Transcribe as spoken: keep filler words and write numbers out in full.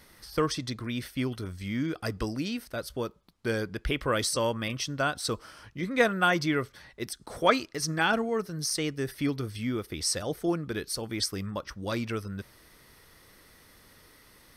thirty degree field of view. I believe that's what the the paper I saw mentioned that, so you can get an idea of it's quite it's narrower than, say, the field of view of a cell phone, but it's obviously much wider than the